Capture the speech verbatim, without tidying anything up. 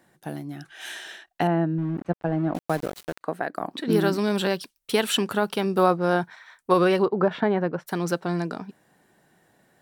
zapalenia, um, zapalenia układu ośrodkowego. Czyli hmm. rozumiem, że jak pierwszym krokiem byłaby, byłoby jakby ugaszenie tego stanu zapalnego.